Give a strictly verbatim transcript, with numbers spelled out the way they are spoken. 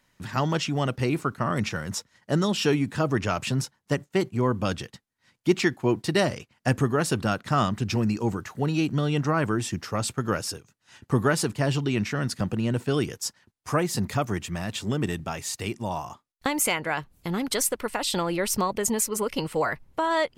how much you want to pay for car insurance, and they'll show you coverage options that fit your budget. Get your quote today at Progressive dot com to join the over twenty-eight million drivers who trust Progressive. Progressive Casualty Insurance Company and Affiliates. Price and coverage match limited by state law. I'm Sandra, and I'm just the professional your small business was looking for. But